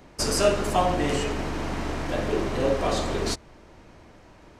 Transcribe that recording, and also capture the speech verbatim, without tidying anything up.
This is a foundation that will help us to